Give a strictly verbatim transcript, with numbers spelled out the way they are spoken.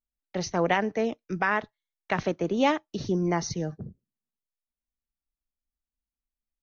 restaurante, bar, cafetería y gimnasio.